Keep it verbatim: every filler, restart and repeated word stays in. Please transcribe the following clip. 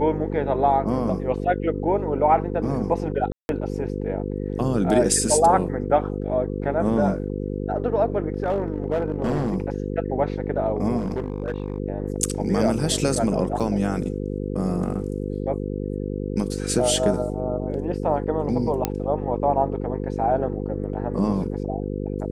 جول ممكن يطلعك اه يوصلك للجون، واللي هو عارف انت اه الباص اللي بيلعب الاسيست يعني اه البري آه اسيست يطلعك اه من ضغط اه الكلام اه ده. لا دوره اكبر بكتير قوي من مجرد انه يديك اه اسيستات مباشره كده او اه جول مباشر، يعني ما طبيعي اكتر ملهاش من لازمة بتاعت الارقام الاحسن يعني، ف بالظبط. ما بتتحسبش كده. آه انيستا مع كامل الحب مم. والاحترام، هو طبعا عنده كمان كاس عالم وكان من اهم نسخ اه كاس العالم